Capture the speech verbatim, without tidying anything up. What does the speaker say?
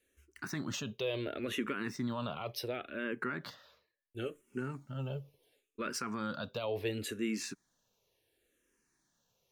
I think we should, um, unless you've got anything you want to add to that, uh, Greg? No, no, no, no. Let's have a, a delve into these